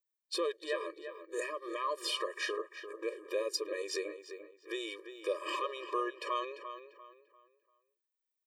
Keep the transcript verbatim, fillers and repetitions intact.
So yeah, they have mouth structure. That's amazing. The the hummingbird tongue.